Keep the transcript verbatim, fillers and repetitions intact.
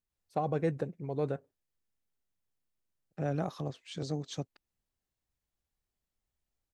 صعبة جدا الموضوع ده. آه لا خلاص مش هزود شطة.